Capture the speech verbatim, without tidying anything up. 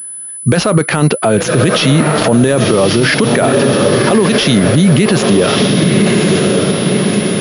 Besser bekannt als Richie von der Börse Stuttgart. Hallo Richie, wie geht es dir?